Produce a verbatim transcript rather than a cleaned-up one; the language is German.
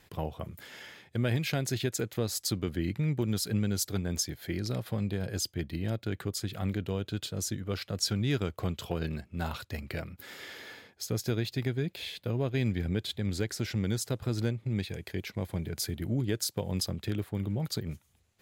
Braucher. Immerhin scheint sich jetzt etwas zu bewegen. Bundesinnenministerin Nancy Faeser von der S P D hatte kürzlich angedeutet, dass sie über stationäre Kontrollen nachdenke. Ist das der richtige Weg? Darüber reden wir mit dem sächsischen Ministerpräsidenten Michael Kretschmer von der C D U, jetzt bei uns am Telefon. Guten Morgen zu Ihnen.